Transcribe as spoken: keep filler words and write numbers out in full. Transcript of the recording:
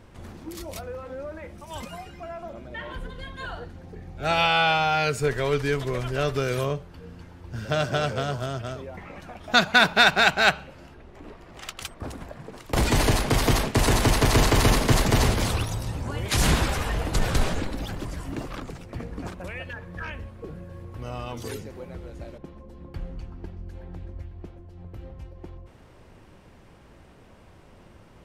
Dale, dale, dale. Vamos, vamos, parado. Ah, se acabó el tiempo. Ya no te dejó. No, hombre.